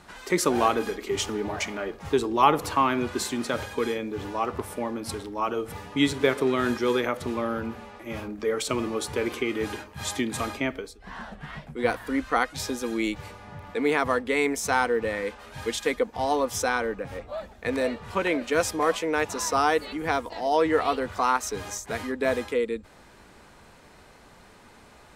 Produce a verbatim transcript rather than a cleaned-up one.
It takes a lot of dedication to be a marching knight. There's a lot of time that the students have to put in, there's a lot of performance, there's a lot of music they have to learn, drill they have to learn, and they are some of the most dedicated students on campus. We got three practices a week. Then we have our game Saturday, which take up all of Saturday. And then putting just marching nights aside, you have all your other classes that you're dedicated